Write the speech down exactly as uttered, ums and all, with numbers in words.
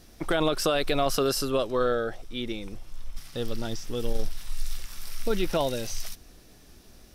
campground looks like, and also this is what we're eating. They have a nice little, what do you call this?